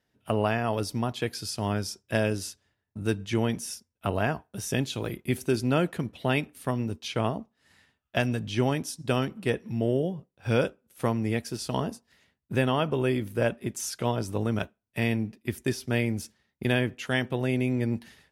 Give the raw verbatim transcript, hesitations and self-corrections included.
allow as much exercise as the joints allow, essentially. If there's no complaint from the child and the joints don't get more hurt from the exercise, then I believe that it's sky's the limit. And if this means, you know, trampolining and